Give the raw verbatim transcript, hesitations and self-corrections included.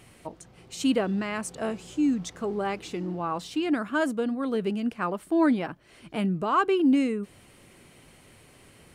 She'd amassed a huge collection while she and her husband were living in California, and Bobby knew